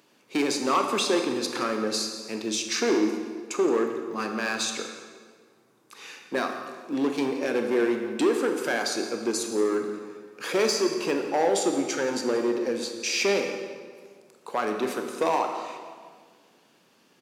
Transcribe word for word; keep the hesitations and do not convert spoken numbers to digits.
He has not forsaken his kindness and his truth toward my master. Now, looking at a very different facet of this word, chesed can also be translated as shame. Quite a different thought.